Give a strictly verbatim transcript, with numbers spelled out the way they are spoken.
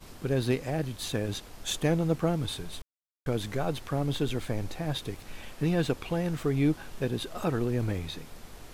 But as the adage says, stand on the promises, because God's promises are fantastic, and He has a plan for you that is utterly amazing.